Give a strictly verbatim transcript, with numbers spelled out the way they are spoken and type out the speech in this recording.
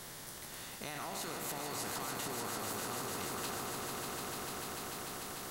And also it follows the contour of the